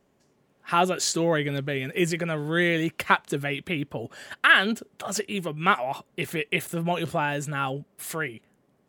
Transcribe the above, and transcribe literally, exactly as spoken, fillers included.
How's that story going to be? And is it going to really captivate people? And does it even matter if it if the multiplayer is now free?